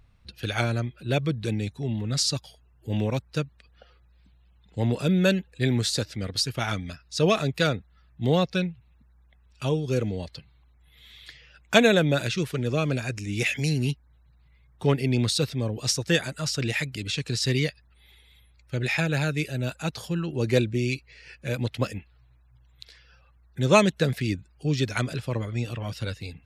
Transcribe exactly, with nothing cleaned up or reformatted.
في العالم لابد أن يكون منسق ومرتب ومؤمن للمستثمر بصفة عامة، سواء كان مواطن أو غير مواطن. أنا لما أشوف النظام العدلي يحميني كون إني مستثمر وأستطيع أن أصل لحقي بشكل سريع، فبالحالة هذه أنا أدخل وقلبي مطمئن. نظام التنفيذ وجد عام ألف وأربعمائة وأربعة وثلاثين،